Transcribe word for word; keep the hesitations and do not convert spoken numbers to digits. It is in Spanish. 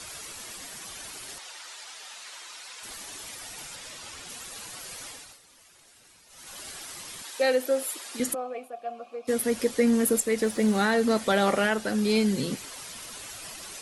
Claro, estos, yo estaba ahí sacando fechas, hay que tengo esas fechas, tengo algo para ahorrar también y